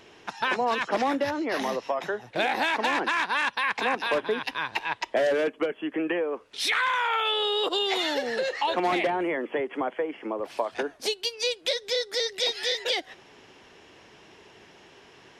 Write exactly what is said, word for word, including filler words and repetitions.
Come on, come on down here, motherfucker. Come on. Come on, pussy. Hey, that's the best you can do. Show! Okay. Come on down here and say it to my face, you motherfucker.